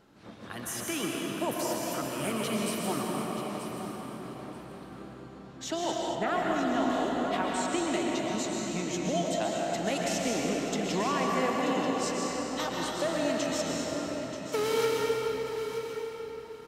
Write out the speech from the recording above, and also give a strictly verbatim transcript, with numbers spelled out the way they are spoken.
And steam puffs from the engine's funnel. So, now we know how steam engines use water to make steam to drive their wheels. That was very interesting.